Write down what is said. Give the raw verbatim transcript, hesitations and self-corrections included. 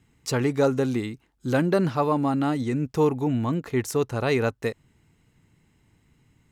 ಚಳಿಗಾಲ್ದಲ್ಲಿ London ಹವಾಮಾನ ಎಂಥೋರ್ಗೂ ಮಂಕ್ ಹಿಡ್ಸೋ ಥರ ಇರತ್ತೆ.